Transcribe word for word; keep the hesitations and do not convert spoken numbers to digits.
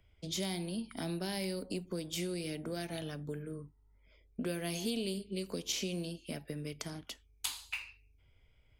kijani ambayo ipo juu ya duara la buluu. Duara hili liko chini ya pembe tatu.